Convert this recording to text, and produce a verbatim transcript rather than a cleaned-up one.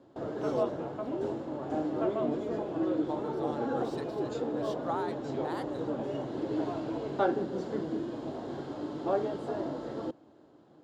Verse six describes the magnitude.